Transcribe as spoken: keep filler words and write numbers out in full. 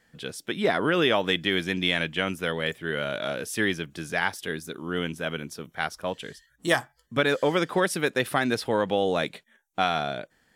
Just, but yeah, really all they do is Indiana Jones their way through a, a series of disasters that ruins evidence of past cultures. Yeah. But it, over the course of it, they find this horrible, like, uh,